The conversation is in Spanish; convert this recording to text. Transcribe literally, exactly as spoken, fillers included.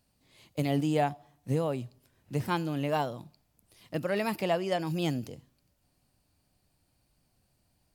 en el día de hoy, dejando un legado. El problema es que la vida nos miente.